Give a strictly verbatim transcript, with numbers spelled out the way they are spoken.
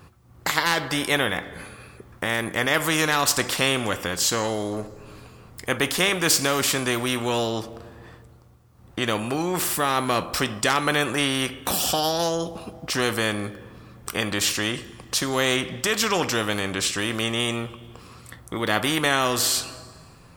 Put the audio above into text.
had the internet and, and everything else that came with it. So it became this notion that we will, you know, move from a predominantly call-driven industry to a digital-driven industry, meaning we would have emails,